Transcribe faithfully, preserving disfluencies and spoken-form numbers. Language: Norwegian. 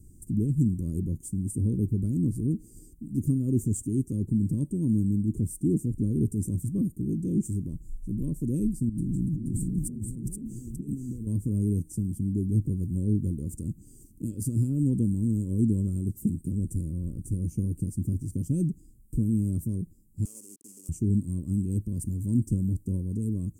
Du blir hindret i boksen hvis du holder deg på beina. Så det kan være du får skryt av kommentatorene, men du koster jo folk laget ditt en straffespark, og det, det er jo ikke så bra. Det er bra for deg, som du, det er bra for laget ditt, som, som går glipp av et mål veldig ofte. Så her må dommerne også da være litt flinkere til å, til å se hva som faktisk har skjedd. Poenget er i hvert fall, her har du en kombinasjon av angripere som er vant til å måtte overdrive,